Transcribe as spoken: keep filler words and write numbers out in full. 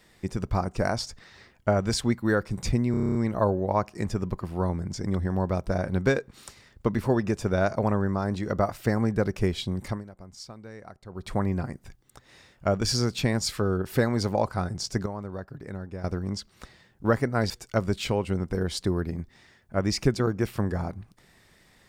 To the podcast. Uh, this week we are continuing our walk into the book of Romans, and you'll hear more about that in a bit. But before we get to that, I want to remind you about family dedication coming up on Sunday, October twenty-ninth. Uh, this is a chance for families of all kinds to go on the record in our gatherings, recognized of the children that they are stewarding. Uh, these kids are a gift from God.